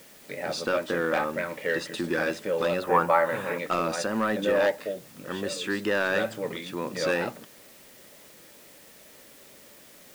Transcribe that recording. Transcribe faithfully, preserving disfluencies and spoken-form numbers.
We have a bunch there, of background um, characters. Just two guys playing as one. Uh, Samurai Jack, our mystery guy, which you won't say.